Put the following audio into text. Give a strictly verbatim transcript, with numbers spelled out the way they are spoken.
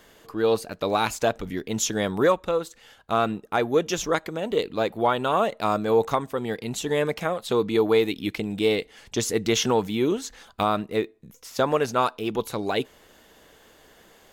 Reels at the last step of your Instagram reel post, um, I would just recommend it. Like, why not? Um, it will come from your Instagram account, so it'll be a way that you can get just additional views. Um, if someone is not able to like